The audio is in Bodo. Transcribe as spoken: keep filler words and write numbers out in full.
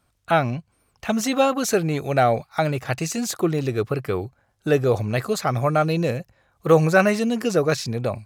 आं थामजिबा बोसोरनि उनाव आंनि खाथिसिन स्कुलनि लोगोफोरखौ लोगो हमनायखौ सानहरनानैनो रंजानायजोंनो गोजावगासिनो दं।